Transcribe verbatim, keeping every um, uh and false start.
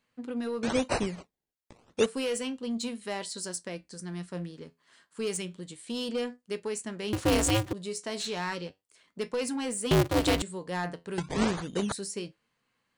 para o meu objetivo. Eu fui exemplo em diversos aspectos na minha família. Fui exemplo de filha, depois também fui exemplo de estagiária, depois um exemplo de advogada, prodígio, bem-sucedida.